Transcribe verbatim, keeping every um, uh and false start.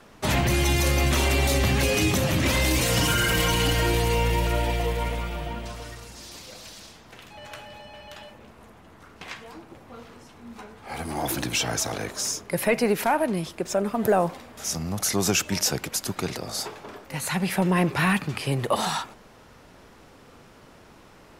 Hör mal auf mit dem Scheiß, Alex. Gefällt dir die Farbe nicht? Gibt's auch noch in Blau. So ein nutzloses Spielzeug. Gibst du Geld aus? Das habe ich von meinem Patenkind. Oh.